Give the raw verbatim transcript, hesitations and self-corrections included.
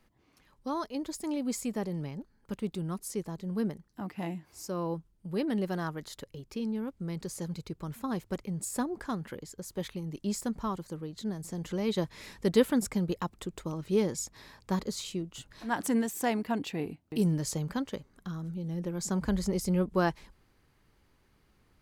Well, interestingly, we see that in men, but we do not see that in women. Okay. So women live on average to eighty in Europe, men to seventy-two point five. But in some countries, especially in the eastern part of the region and Central Asia, the difference can be up to twelve years. That is huge. And that's in the same country? In the same country. Um, you know, there are some countries in Eastern Europe where